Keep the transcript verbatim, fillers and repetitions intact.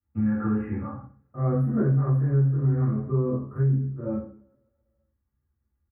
音乐歌曲吗？呃，基本上现在市面上的歌可以呃